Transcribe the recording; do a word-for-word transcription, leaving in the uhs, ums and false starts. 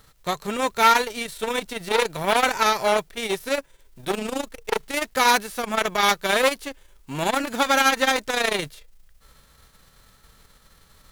कखनो काल ई सोचि जे घर आ ऑफिस दुनूक एते काज सम्हारबाक अछि, मोन घबरा जाइत अछि।